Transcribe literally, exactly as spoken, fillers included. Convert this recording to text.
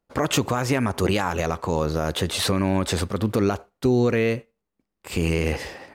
approccio quasi amatoriale alla cosa, cioè ci sono, c'è soprattutto l'attore che